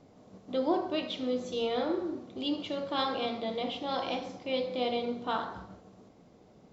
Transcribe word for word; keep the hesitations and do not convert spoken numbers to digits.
The Woodbridge Museum Lim Chu Kang and the National Equestrian Park